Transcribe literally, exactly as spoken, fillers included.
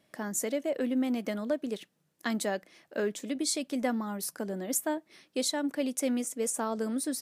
kansere ve ölüme neden olabilir. Ancak ölçülü bir şekilde maruz kalınırsa yaşam kalitemiz ve sağlığımız üzerinde